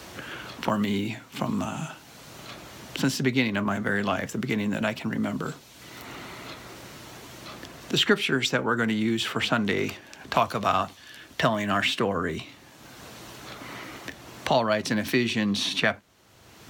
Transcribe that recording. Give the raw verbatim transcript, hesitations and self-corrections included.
for me from uh, since the beginning of my very life, the beginning that I can remember. The scriptures that we're going to use for Sunday talk about telling our story. Paul writes in Ephesians chapter